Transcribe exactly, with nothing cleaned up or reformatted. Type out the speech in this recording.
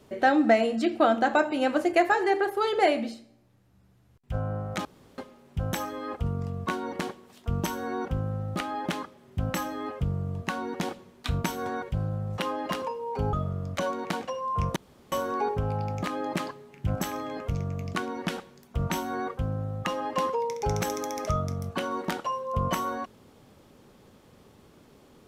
Também de quanta papinha você quer fazer para suas babies.